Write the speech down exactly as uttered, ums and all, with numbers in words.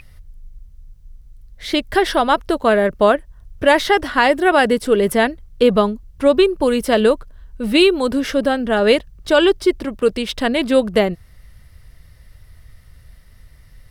শিক্ষা সমাপ্ত করার পর, প্রসাদ হায়দ্রাবাদে চলে যান এবং প্রবীণ পরিচালক ভি. মধুসূদন রাওয়ের চলচ্চিত্র প্রতিষ্ঠানে যোগ দেন।